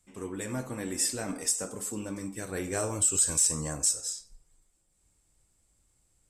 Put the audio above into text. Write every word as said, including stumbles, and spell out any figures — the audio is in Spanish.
El problema con el Islam está profundamente arraigado en sus enseñanzas.